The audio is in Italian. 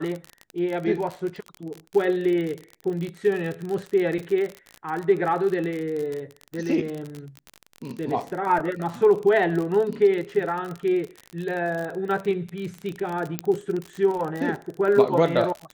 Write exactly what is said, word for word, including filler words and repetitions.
e avevo associato quelle condizioni atmosferiche al degrado delle, delle, sì. delle ma... strade, ma solo quello, non che c'era anche l- una tempistica di costruzione, sì. ecco, quello ma guarda, ero